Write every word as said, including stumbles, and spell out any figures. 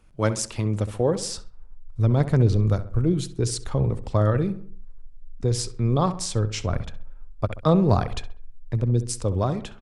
Whence came the force? The mechanism that produced this cone of clarity, this not searchlight, but unlight in the midst of light,